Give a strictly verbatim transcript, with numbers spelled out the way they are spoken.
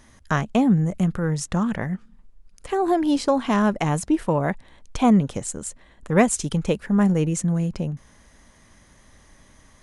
I am the emperor's daughter. Tell him he shall have, as before, ten kisses. The rest he can take from my ladies-in-waiting."